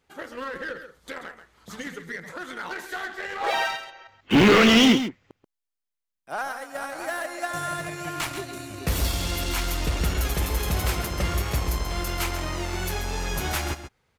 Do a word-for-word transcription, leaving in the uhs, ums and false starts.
Prison right here! Damn it! She needs to be in prison now! This guy came up! NANI?! Ay, ay, ay, ay.